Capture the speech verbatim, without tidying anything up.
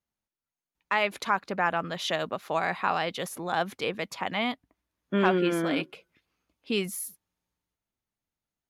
I've talked about on the show before how I just love David Tennant. Mm. How he's like, he's